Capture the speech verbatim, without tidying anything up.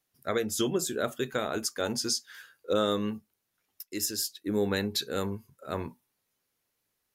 Aber in Summe Südafrika als Ganzes ähm, ist es im Moment ähm, am